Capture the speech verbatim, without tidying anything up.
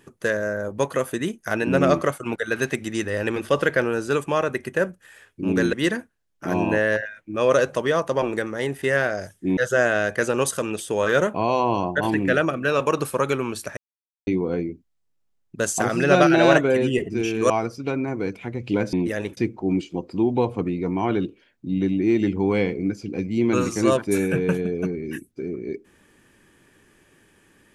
كنت آه، بقرا في دي عن ان انا امم. اقرا في المجلدات الجديده. يعني من فتره كانوا نزلوا في معرض الكتاب مجله امم. كبيره عن اه. آه، ما وراء الطبيعه، طبعا مجمعين فيها مم. كذا كذا نسخه من الصغيره. اه. اه. نفس من. الكلام عاملينها برضه في الراجل المستحيل، ايوه، ايوه. بس على اساس عاملينها بقى بقى على انها ورق كبير بقت مش الورق. على اساس بقى انها بقت حاجه يعني كلاسيك ومش مطلوبه، فبيجمعوها لل للايه للهواة الناس القديمه اللي كانت بالظبط. آه،